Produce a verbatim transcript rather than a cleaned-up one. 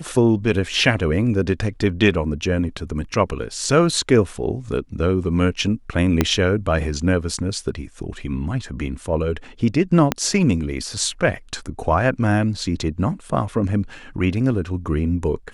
full bit of shadowing the detective did on the journey to the metropolis, so skillful that though the merchant plainly showed by his nervousness that he thought he might have been followed, he did not seemingly suspect the quiet man seated not far from him reading a little green book.